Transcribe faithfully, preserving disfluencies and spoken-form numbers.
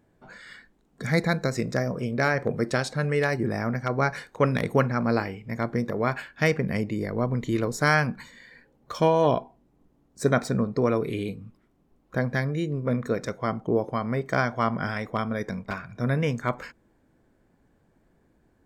ให้ท่านตัดสินใจเอาเองได้ผมไปจัดท่านไม่ได้อยู่แล้วนะครับว่าคนไหนควรทำอะไรนะครับเพียงแต่ว่าให้เป็นไอเดียว่าบางทีเราสร้างข้อสนับสนุนตัวเราเองทั้งๆที่มันเกิดจากความกลัวความไม่กล้าความอายความอะไรต่างๆเท่านั้นเองครับ